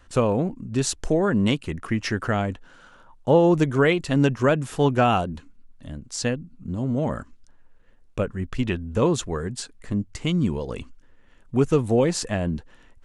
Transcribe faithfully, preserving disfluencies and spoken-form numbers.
So this poor naked creature cried, "Oh, the great and the dreadful God," and said no more, but repeated those words continually, with a voice and